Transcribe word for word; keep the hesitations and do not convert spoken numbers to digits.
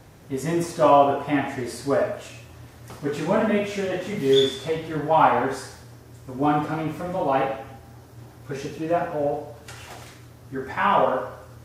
is install the pantry switch. What you want to make sure that you do is take your wires, the one coming from the light, push it through that hole, your power,